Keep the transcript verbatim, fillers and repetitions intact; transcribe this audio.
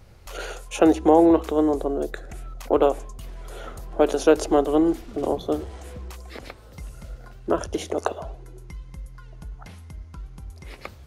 Wahrscheinlich morgen noch drin und dann weg. Oder heute das letzte Mal drin und auch so. Mach dich locker.